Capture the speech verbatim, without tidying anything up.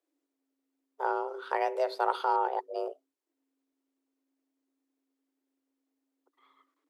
آه، الحاجات دي بصراحة يعني